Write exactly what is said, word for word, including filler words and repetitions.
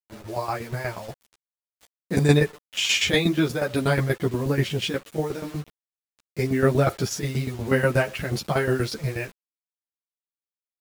why now? And then it changes that dynamic of the relationship for them, and you're left to see where that transpires, and it